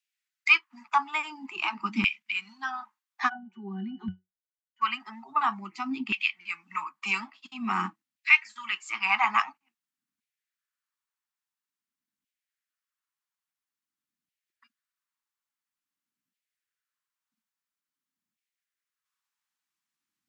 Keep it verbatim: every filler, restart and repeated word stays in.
tip tâm linh thì em có thể đến uh, thăm chùa Linh Ứng. Chùa Linh Ứng cũng là một trong những cái địa điểm nổi tiếng khi mà khách du lịch sẽ ghé Đà Nẵng.